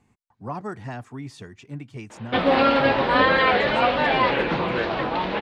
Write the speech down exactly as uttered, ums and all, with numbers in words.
Robert Half research indicates not